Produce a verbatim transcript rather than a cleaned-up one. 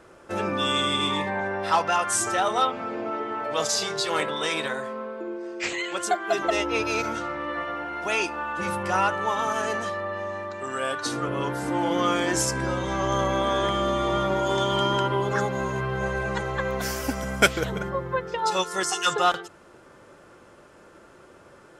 How about Stella? Well, she joined later. What's a good name? Wait, we've got one. Retro Force Go. Oh my God. Topher's in a bucket.